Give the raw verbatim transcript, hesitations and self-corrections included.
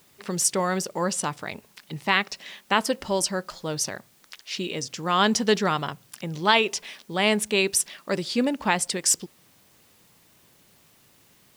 from storms or suffering. In fact, that's what pulls her closer. She is drawn to the drama in light, landscapes, or the human quest to explore